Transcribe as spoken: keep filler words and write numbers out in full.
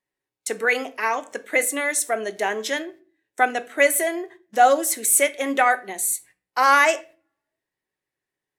to bring out the prisoners from the dungeon, from the prison, those who sit in darkness. I